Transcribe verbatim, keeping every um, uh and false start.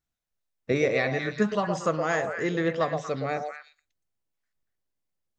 هي يعني اللي بتطلع من السماعات، ايه اللي بيطلع من السماعات؟